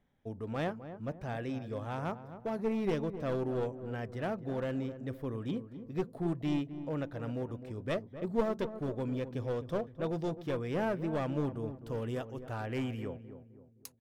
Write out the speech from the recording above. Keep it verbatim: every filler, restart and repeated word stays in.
Maũndũ maya matarĩirio haha wagĩrĩire gũtaũrwo na njĩra ngũrani nĩ bũrũri, gĩkundi ona kana mũndũ kĩũmbe nĩguo ahote kuogomia kĩhoto na gũthũkia wĩyathi wa mũndũ ta ũrĩa ũtarĩirio.